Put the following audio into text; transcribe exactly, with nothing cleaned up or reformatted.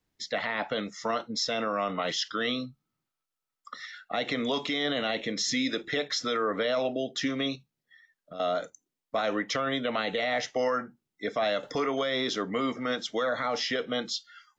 to happen front and center on my screen. I can look in and I can see the picks that are available to me uh, by returning to my dashboard. If I have putaways or movements, warehouse shipments,